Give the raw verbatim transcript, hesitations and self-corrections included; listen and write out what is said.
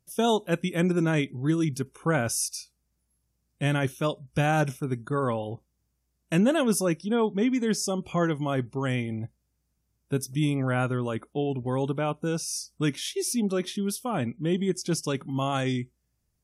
felt at the end of the night really depressed, and I felt bad for the girl. And then I was like, you know, maybe there's some part of my brain that's being rather like old world about this. Like, she seemed like she was fine. Maybe it's just like my